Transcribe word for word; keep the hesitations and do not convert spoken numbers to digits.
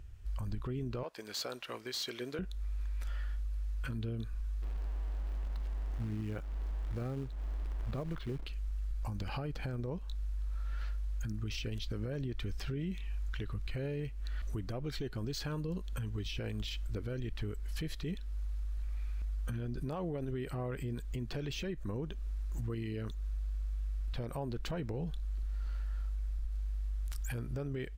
on the green dot in the center of this cylinder, and um, we uh, then double click on the height handle and we change the value to three, click OK. We double click on this handle and we change the value to fifty. And now when we are in IntelliShape mode, we uh, turn on the tribal, and then we